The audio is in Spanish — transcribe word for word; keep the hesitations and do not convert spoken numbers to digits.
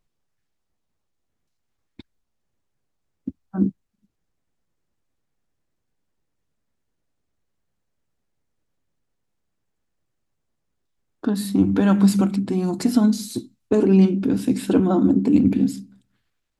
Pues sí, pero pues porque te digo que son súper limpios, extremadamente limpios.